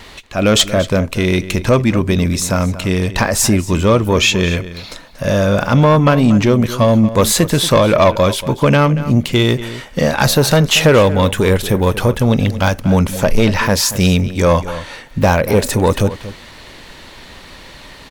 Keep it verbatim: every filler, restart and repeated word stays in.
تلاش کردم که کتابی رو بنویسم که تأثیرگذار باشه، اما من اینجا میخوام با سه تا سوال آغاز بکنم. اینکه اساساً چرا ما تو ارتباطاتمون اینقدر منفعل هستیم یا در ارتباطات